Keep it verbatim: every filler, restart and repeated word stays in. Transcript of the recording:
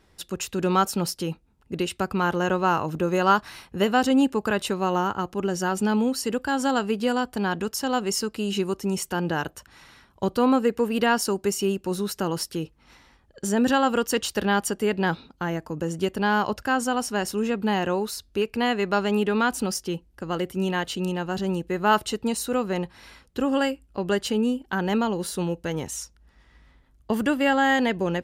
z počtu domácnosti. Když pak Marlerová ovdověla, ve vaření pokračovala a podle záznamů si dokázala vydělat na docela vysoký životní standard. O tom vypovídá soupis její pozůstalosti. Zemřela v roce čtrnáct set jedna a jako bezdětná odkázala své služebné Rose pěkné vybavení domácnosti, kvalitní náčiní na vaření piva, včetně surovin, truhly, oblečení a nemalou sumu peněz. Ovdovělé nebo